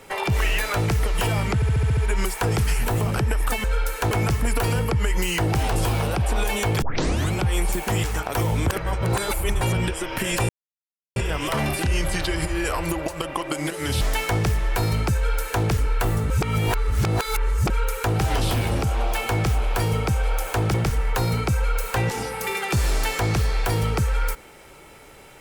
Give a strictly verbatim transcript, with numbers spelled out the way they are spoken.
I got men up and everything and there's a piece. Yeah, I'm out to T J here, I'm the one that got the nickname.